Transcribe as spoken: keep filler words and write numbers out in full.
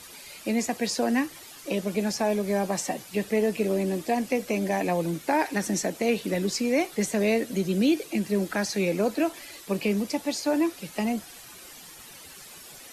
en esas personas eh, porque no sabe lo que va a pasar. Yo espero que el gobierno entrante tenga la voluntad, la sensatez y la lucidez de saber dirimir entre un caso y el otro, porque hay muchas personas que están en